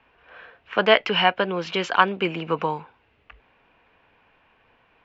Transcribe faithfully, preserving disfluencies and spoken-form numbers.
For that to happen was just unbelievable.